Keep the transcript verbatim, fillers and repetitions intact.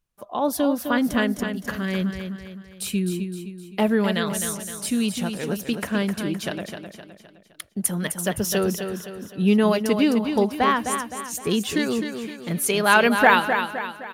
Also, also find time, time to be kind, kind to, to everyone, everyone else, else, to each other. Let's be kind to each other. Until next episode, you know what to do. Hold fast, stay true, and say loud and proud.